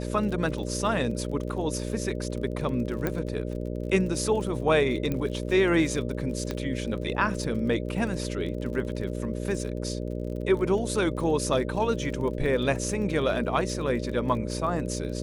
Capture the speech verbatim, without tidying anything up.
fundamental science would cause physics to become derivative, in the sort of way in which theories of the constitution of the atom make chemistry derivative from physics. It would also cause psychology to appear less singular and isolated among sciences,